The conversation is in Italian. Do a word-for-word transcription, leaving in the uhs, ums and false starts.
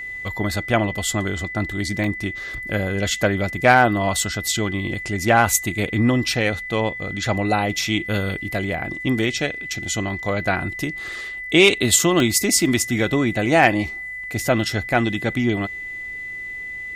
come sappiamo lo possono avere soltanto i residenti eh, della città di Vaticano, associazioni ecclesiastiche e non certo eh, diciamo laici eh, italiani. Invece ce ne sono ancora tanti e, e sono gli stessi investigatori italiani che stanno cercando di capire una